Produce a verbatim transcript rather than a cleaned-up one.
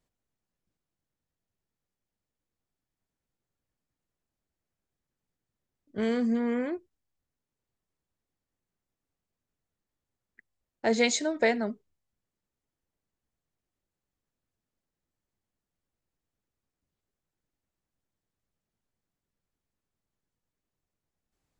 Uhum. A gente não vê, não.